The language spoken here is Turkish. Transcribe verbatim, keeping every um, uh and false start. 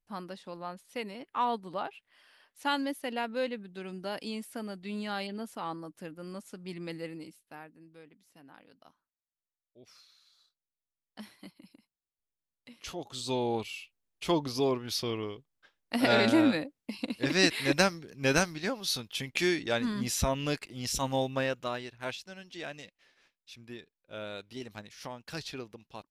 vatandaş olan seni aldılar. Sen mesela böyle bir durumda insana, dünyayı nasıl anlatırdın? Nasıl bilmelerini isterdin böyle bir senaryoda? Of. Çok zor. Çok zor bir soru. Öyle Ee, mi? evet, neden neden biliyor musun? Çünkü yani Hı, insanlık, insan olmaya dair her şeyden önce yani şimdi e, diyelim hani şu an kaçırıldım pat